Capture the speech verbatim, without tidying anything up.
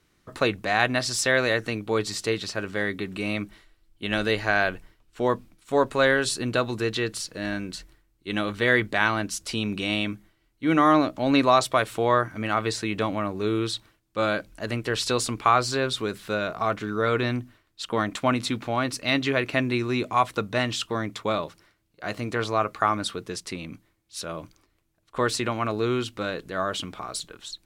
played bad necessarily. I think Boise State just had a very good game. You know, they had four four players in double digits and, you know, a very balanced team game. U N R only lost by four. I mean, obviously you don't want to lose, but I think there's still some positives with uh, Audrey Roden scoring twenty-two points, and you had Kennedy Lee off the bench scoring twelve. I think there's a lot of promise with this team. So, of course, you don't want to lose, but there are some positives.